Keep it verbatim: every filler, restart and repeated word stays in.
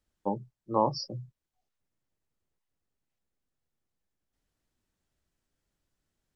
Bom, nossa.